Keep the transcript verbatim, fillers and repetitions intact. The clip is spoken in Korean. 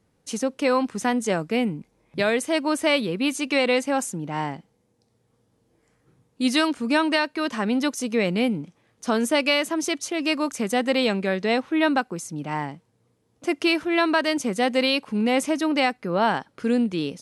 지속해온 부산 지역은 열세 곳의 예비지교회를 세웠습니다. 이 중 부경대학교 다민족지교회는 전 세계 삼십칠 개국 제자들이 연결돼 훈련받고 있습니다. 특히 훈련받은 제자들이 국내 세종대학교와 부룬디,